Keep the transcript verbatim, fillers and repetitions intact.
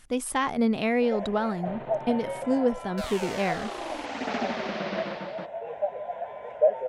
They sat in an aerial dwelling, and it flew with them through the air.